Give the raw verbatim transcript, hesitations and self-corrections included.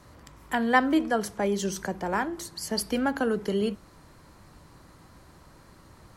En l'àmbit dels Països Catalans s'estima que l'utilitzen